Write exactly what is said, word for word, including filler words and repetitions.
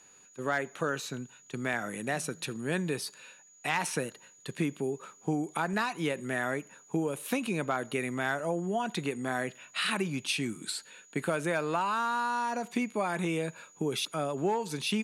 the right person to marry. And that's a tremendous asset to people who are not yet married, who are thinking about getting married or want to get married. How do you choose? Because there are a lot of people out here who are uh, wolves in sheep